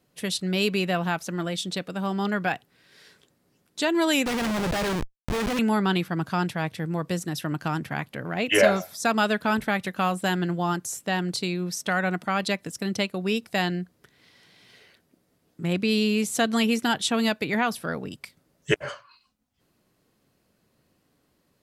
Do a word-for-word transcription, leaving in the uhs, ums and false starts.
Trish, maybe they'll have some relationship with the homeowner, but generally they're going to have a better, they're getting more money from a contractor, more business from a contractor, right? Yeah. So if some other contractor calls them and wants them to start on a project that's going to take a week, then maybe suddenly he's not showing up at your house for a week. Yeah.